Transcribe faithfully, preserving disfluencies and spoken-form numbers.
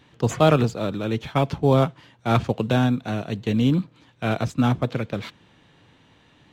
صار الإجحاف هو فقدان الجنين أثناء فترة الحمل.